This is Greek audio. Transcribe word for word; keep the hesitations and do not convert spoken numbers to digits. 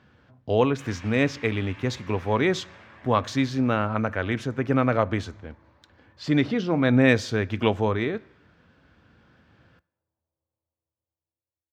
Όλες τις νέες ελληνικές κυκλοφορίες που αξίζει να ανακαλύψετε και να αναγαπήσετε. Συνεχίζω με νέες κυκλοφορίες.